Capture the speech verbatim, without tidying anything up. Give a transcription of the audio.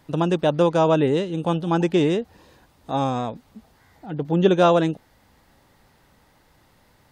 కొంతమందికి పెద్దవి కావాలి, ఇంకొంతమందికి అంటే పుంజులు కావాలి.